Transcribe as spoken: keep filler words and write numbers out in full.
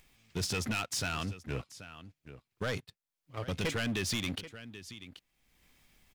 This does not sound, does not sound great. Well, but the trend is eating. The trend is eating.